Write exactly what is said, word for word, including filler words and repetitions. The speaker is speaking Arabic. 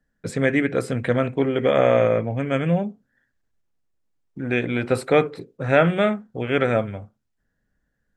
التقسيمة دي بتقسم كمان كل بقى مهمة منهم ل- لتاسكات هامة وغير هامة.